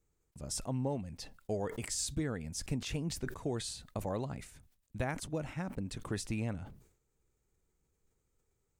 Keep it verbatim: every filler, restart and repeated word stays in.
of us, a moment or experience can change the course of our life. That's what happened to Christiana.